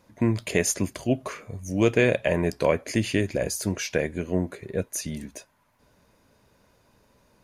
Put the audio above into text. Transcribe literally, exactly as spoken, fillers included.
Im Kesseldruck wurde eine deutliche Leistungssteigerung erzielt.